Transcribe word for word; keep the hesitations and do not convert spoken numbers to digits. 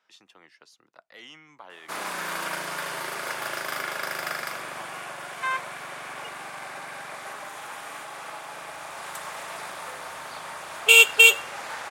신청해 주셨습니다. 애인 발견.